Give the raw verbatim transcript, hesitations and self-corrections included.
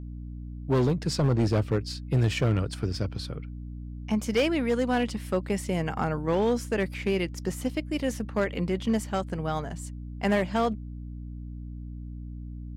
We'll link to some of these efforts in the show notes for this episode. And today we really wanted to focus in on roles that are created specifically to support Indigenous health and wellness, and are held